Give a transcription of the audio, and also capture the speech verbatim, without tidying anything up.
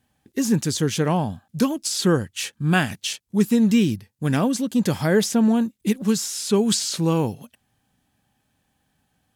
isn't to search at all. Don't search, match with Indeed. When I was looking to hire someone, it was so slow.